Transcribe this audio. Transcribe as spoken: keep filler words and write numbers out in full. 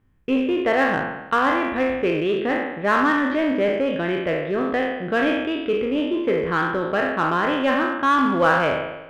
इसी तरह आर्यभट्ट से लेकर रामानुजन जैसे गणितज्ञों तक गणित के कितने ही सिद्धांतों पर हमारे यहाँ काम हुआ है।